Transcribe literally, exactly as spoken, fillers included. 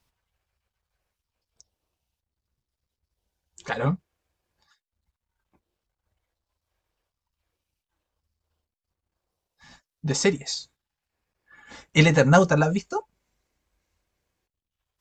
Claro. De series. ¿El Eternauta la has visto?